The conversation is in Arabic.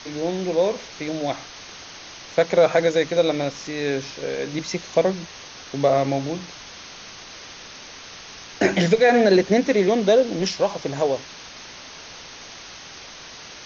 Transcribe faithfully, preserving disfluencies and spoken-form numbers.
مليون دولار في يوم واحد. فاكرة حاجة زي كده لما السي- ديب سيك خرج وبقى موجود؟ الفكرة يعني ان ال اتنين تريليون دولار مش راحوا في الهواء،